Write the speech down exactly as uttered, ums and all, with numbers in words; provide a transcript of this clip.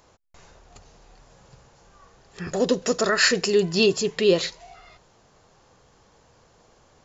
буду потрошить людей теперь